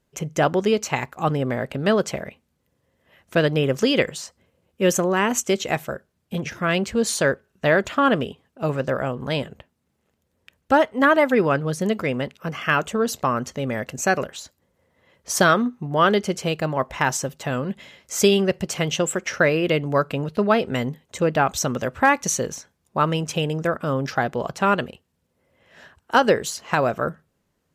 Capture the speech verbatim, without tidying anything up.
to double the attack on the American military. For the Native leaders, it was a last-ditch effort in trying to assert their autonomy over their own land. But not everyone was in agreement on how to respond to the American settlers. Some wanted to take a more passive tone, seeing the potential for trade and working with the white men to adopt some of their practices while maintaining their own tribal autonomy. Others, however,